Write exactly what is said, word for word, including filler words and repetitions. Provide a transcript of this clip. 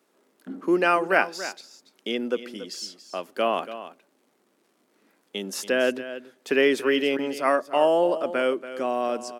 who now rest in the peace of God. Instead, today's readings are all about God's